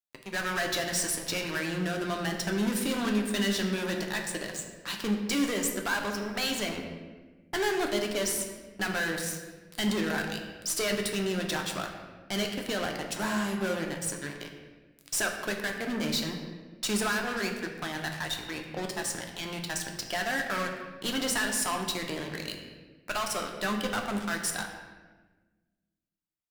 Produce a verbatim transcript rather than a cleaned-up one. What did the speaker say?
If you've ever read Genesis in January, you know the momentum you feel when you finish and move into Exodus. I can do this. The Bible's amazing. And then Leviticus, Numbers, and Deuteronomy stand between you and Joshua, and it can feel like a dry wilderness of reading. So, quick recommendation, choose a Bible read-through plan that has you read Old Testament and New Testament together, or even just add a psalm to your daily reading. But also, don't give up on the hard stuff.